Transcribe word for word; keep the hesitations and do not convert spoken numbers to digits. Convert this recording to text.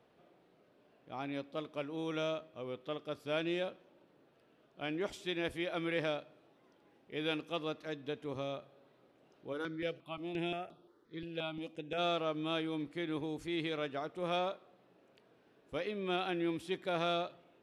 يعني الطلقة الأولى أو الطلقة الثانية، أن يحسن في أمرها إذا انقضت عدتها ولم يبق منها إلا مقدار ما يمكنه فيه رجعتها، فإما أن يمسكها